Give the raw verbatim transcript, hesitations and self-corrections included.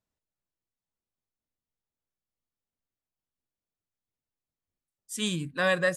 Sí, la verdad